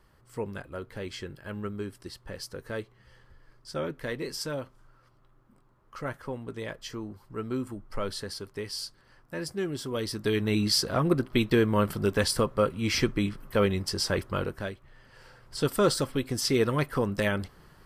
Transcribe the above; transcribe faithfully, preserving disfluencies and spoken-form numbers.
from that location and removed this pest. Okay, so okay, let's uh, crack on with the actual removal process of this. Now there's numerous ways of doing these. I'm going to be doing mine from the desktop, but you should be going into safe mode. Okay, so first off, we can see an icon down